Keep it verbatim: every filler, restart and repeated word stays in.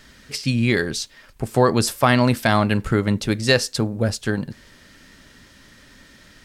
sixty years before it was finally found and proven to exist to Western